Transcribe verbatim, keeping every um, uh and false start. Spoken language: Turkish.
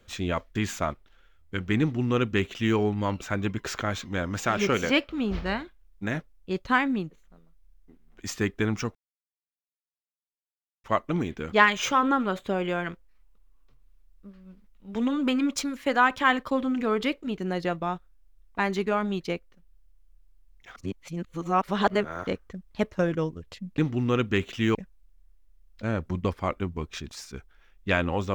için yaptıysan ve benim bunları bekliyor olmam sence bir kıskançlık mı? Yani mesela şöyle. Yetecek miydi? Ne? Yeter miydi sana? İsteklerim çok farklı mıydı? Yani şu anlamda söylüyorum. Bunun benim için bir fedakarlık olduğunu görecek miydin acaba? Bence görmeyecektin. Zafa demeyecektin. Hep öyle olur çünkü. Bunları bekliyor. Evet, bu da farklı bir bakış açısı. Yani o zaman